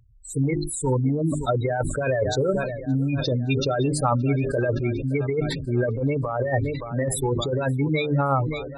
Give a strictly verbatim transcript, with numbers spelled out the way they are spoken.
Smithsonian अजायबघर है इन्नी चंगी चाली सांभी दी कलाकृति दे लभने बारे मैं सोचदा दी नहीं हाँ।